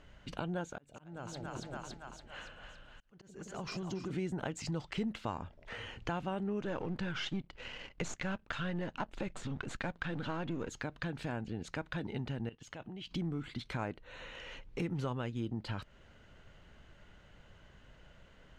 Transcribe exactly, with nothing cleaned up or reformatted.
Nicht anders als anders. anders, anders, anders. Und das ist auch schon so gewesen, als ich noch Kind war. Da war nur der Unterschied, es gab keine Abwechslung, es gab kein Radio, es gab kein Fernsehen, es gab kein Internet, es gab nicht die Möglichkeit, im Sommer jeden Tag